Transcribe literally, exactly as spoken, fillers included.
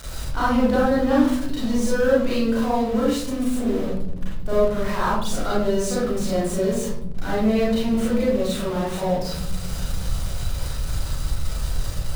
I have done enough to deserve being called worse than fool, though perhaps, under the circumstances, I may obtain forgiveness for my fault.